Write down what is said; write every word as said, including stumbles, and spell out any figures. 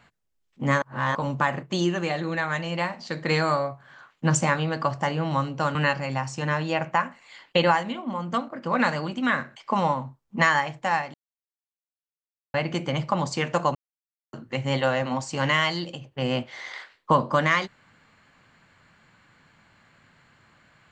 nada, compartir de alguna manera. Yo creo, no sé, a mí me costaría un montón una relación abierta, pero admiro un montón porque, bueno, de última, es como, nada, esta, ver que tenés como cierto contacto desde lo emocional, este, con, con alguien